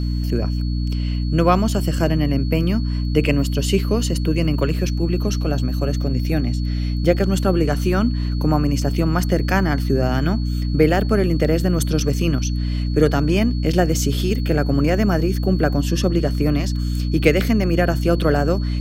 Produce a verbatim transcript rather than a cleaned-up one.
ciudad. No vamos a cejar en el empeño de que nuestros hijos estudien en colegios públicos con las mejores condiciones, ya que es nuestra obligación, como administración más cercana al ciudadano, velar por el interés de nuestros vecinos, pero también es la de exigir que la Comunidad de Madrid cumpla con sus obligaciones y que dejen de mirar hacia otro lado